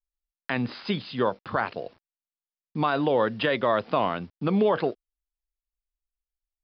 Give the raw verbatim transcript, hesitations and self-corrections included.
And cease your prattle. My lord Jagar Tharn, the mortal—